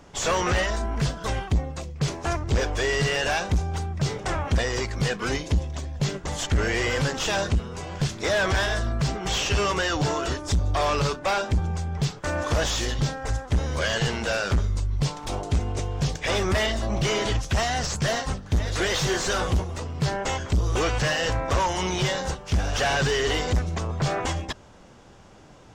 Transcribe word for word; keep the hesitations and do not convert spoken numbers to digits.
So men, whip it out, make me bleed, scream and shout. Yeah man, show me what it's all about. Question when in doubt. Hey man, get it past that pressure zone. Work that bone, yeah, drive it in.